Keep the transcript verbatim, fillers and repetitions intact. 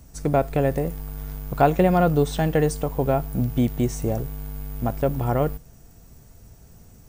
इसके बाद क्या लेते हैं, तो कल के लिए हमारा दूसरा इंट्राडे स्टॉक होगा बी पी सी एल, मतलब भारत